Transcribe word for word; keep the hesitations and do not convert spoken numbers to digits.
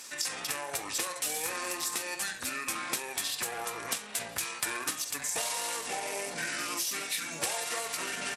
Towers, that was the beginning of a start. But it's been five long years since you walked out drinking.